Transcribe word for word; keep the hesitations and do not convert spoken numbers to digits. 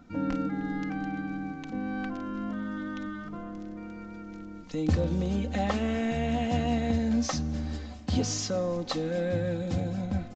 Think of me as your soldier,